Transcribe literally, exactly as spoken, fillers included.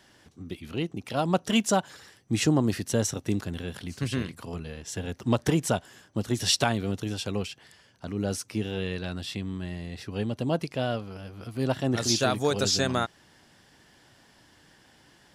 בעברית נקרא מטריצה, משום המפיצי הסרטים כנראה החליטו שלקרוא לסרט מטריצה, מטריצה שתיים ומטריצה שלוש, עלו להזכיר לאנשים שיעורי מתמטיקה, ולכן החליטו לקרוא לזה. אז שאהבו את השם